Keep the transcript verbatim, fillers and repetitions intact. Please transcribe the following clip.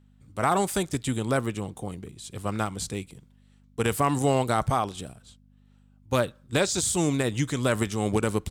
But I don't think that you can leverage on Coinbase, if I'm not mistaken. But if I'm wrong, I apologize. But let's assume that you can leverage on whatever